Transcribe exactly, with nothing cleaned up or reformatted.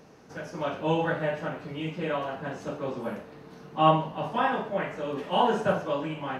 It's got so much overhead, trying to communicate, all that kind of stuff goes away. Um, a final point, so all this stuff is about lean mind.